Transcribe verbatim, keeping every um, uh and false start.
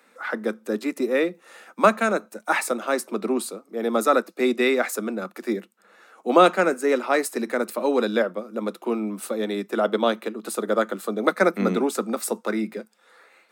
حقت جي تي اي ما كانت أحسن هايست مدروسة، يعني ما زالت باي داي أحسن منها بكثير، وما كانت زي الهايست اللي كانت في أول اللعبة لما تكون يعني تلعب بمايكل وتسرق ذاك الفندق، ما كانت م. مدروسة بنفس الطريقة.